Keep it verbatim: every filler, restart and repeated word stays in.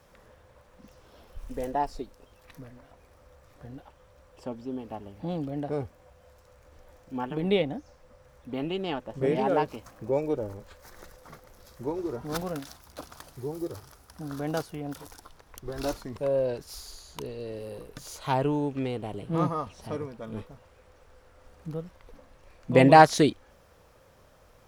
Benda सुई Benda Benda सब्जी में डालेगा हम्म बेंडा मालूम भिंडी है ना भिंडी नहीं होता याला के गोंगूरा गोंगूरा गोंगूरा गोंगूरा बेंडा सुई अंत बेंडा सुई सारू में डाले हां हां सारू में डाले बेंडा सुई